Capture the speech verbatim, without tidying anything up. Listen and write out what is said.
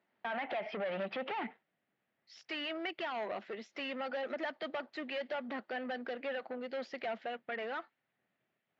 खाना कैसी बनेगी, ठीक है? स्टीम में क्या होगा फिर? स्टीम अगर मतलब तो पक चुकी है तो अब ढक्कन बंद करके रखूंगी तो उससे क्या फर्क पड़ेगा?